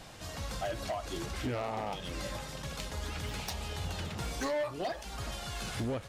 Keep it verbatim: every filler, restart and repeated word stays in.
I have caught you. Yeah. What? What?